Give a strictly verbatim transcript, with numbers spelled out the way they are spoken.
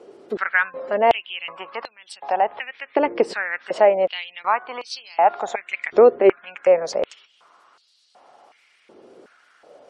programm on ärikirjandid edumeelsetele ettevõtetele, kes soovivad disainida innovaatilisi ja jätkusuutlikke tooteid ning teenuseid.